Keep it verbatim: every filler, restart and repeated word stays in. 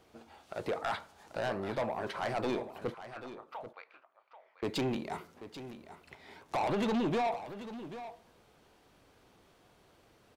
呃点儿啊，大家你到网上查一下都有，这个查一下都有。赵北这经理啊，这经理啊，搞的这个目标，搞的这个目标。